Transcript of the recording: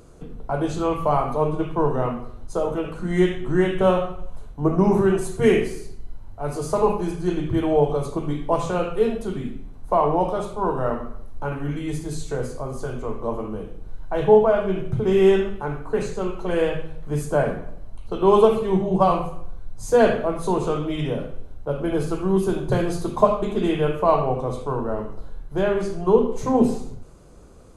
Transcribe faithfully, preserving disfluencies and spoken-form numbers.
additional farms onto the program so that we can create greater maneuvering space. And so some of these daily paid workers could be ushered into the farm workers program and release the stress on central government. I hope I have been plain and crystal clear this time. So those of you who have said on social media that Minister Bruce intends to cut the Canadian Farm Workers Program, there is no truth